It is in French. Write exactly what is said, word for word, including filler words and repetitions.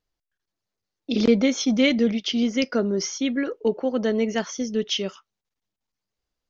Il est décidé de l'utiliser comme cible au cours d'un exercice de tir.